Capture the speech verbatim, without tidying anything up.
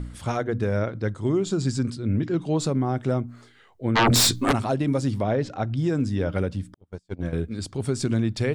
Frage der, der Größe. Sie sind ein mittelgroßer Makler und nach all dem, was ich weiß, agieren Sie ja relativ professionell. Ist Professionalität